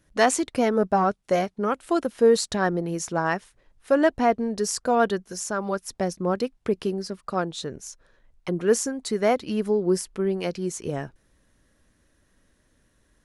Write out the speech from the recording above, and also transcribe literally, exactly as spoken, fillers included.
Thus it came about that, not for the first time in his life, Philip hadn't discarded the somewhat spasmodic prickings of conscience, and listened to that evil whispering at his ear.